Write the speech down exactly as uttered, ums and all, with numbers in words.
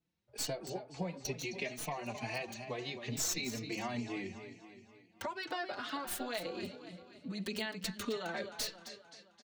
So at what point did you get far enough ahead where you can see them behind you? Probably about halfway, we began to pull out